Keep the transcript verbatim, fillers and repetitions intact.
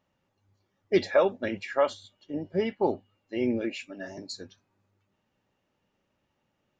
"It helped me trust in people," the Englishman answered.